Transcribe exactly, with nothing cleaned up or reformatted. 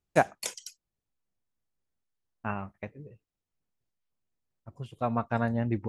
Enggak. Ah, oke. Aku suka makanan yang dibuat